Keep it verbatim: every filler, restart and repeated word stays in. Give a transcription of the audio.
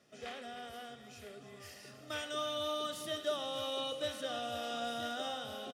درم شدی منو صدا بزن